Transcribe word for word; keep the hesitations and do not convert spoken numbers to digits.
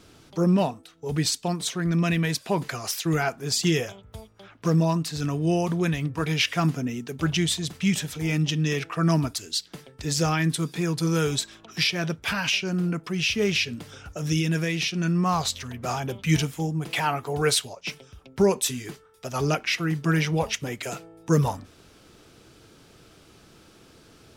Bremont will be sponsoring the Money Maze podcast throughout this year. Bremont is an award-winning British company that produces beautifully engineered chronometers designed to appeal to those who share the passion and appreciation of the innovation and mastery behind a beautiful mechanical wristwatch, brought to you by the luxury British watchmaker Bremont.